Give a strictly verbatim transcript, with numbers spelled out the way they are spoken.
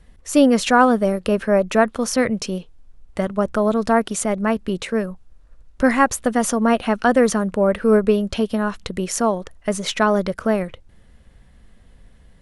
Seeing Estrella there gave her a dreadful certainty that what the little darky said might be true. Perhaps the vessel might have others on board who were being taken off to be sold, as Estrella declared.